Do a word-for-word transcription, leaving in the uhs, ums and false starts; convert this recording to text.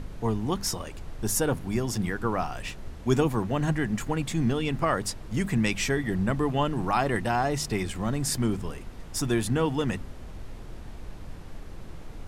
or looks like, the set of wheels in your garage. With over one hundred twenty-two million parts, you can make sure your number one ride or die stays running smoothly, so there's no limit